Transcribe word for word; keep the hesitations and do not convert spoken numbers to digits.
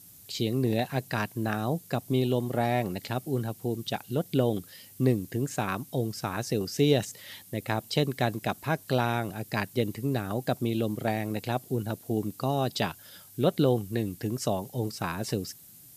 เฉียงเหนืออากาศหนาวกับมีลมแรงนะครับอุณหภูมิจะลดลง หนึ่งถึงสาม องศาเซลเซียสนะครับเช่นกันกับภาคกลางอากาศเย็นถึงหนาวกับมีลมแรงนะครับอุณหภูมิก็จะลดลง หนึ่งถึงสอง องศาเซลเซียส